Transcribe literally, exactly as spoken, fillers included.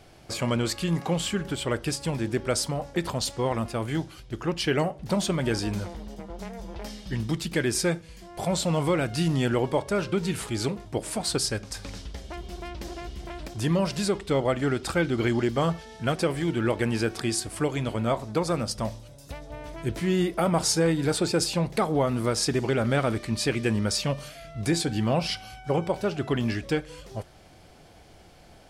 Manoskin consulte sur la question des déplacements et transports l'interview de Claude Chelan dans ce magazine. Une boutique à l'essai prend son envol à Digne, le reportage d'Odile Frison pour Force sept. Dimanche dix octobre a lieu le trail de Gréoux-les-Bains, l'interview de l'organisatrice Florine Renard dans un instant. Et puis à Marseille, l'association Carouane va célébrer la mer avec une série d'animations dès ce dimanche, le reportage de Colline Jutet en